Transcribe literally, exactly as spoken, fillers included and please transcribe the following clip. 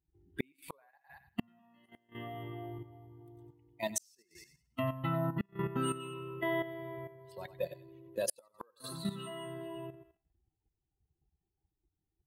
B flat, and C. It's like that. That's our verses.